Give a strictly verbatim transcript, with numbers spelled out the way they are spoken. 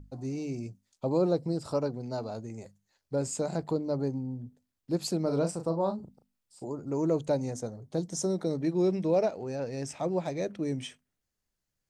دي هبقول لك مين اتخرج منها بعدين يعني. بس احنا كنا بن لبس المدرسة طبعا، في أول- الأولى وتانية ثانوي. تالتة ثانوي كانوا بيجوا يمضوا ورق ويسحبوا حاجات ويمشوا.